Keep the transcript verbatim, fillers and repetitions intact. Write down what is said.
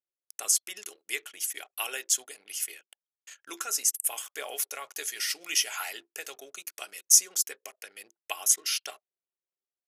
dass Bildung wirklich für alle zugänglich wird. Lukas ist Fachbeauftragte für schulische Heilpädagogik beim Erziehungsdepartement Basel-Stadt.